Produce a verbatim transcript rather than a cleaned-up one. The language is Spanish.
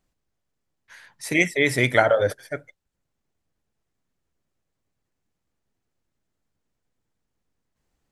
Sí, sí, sí, claro, de eso se-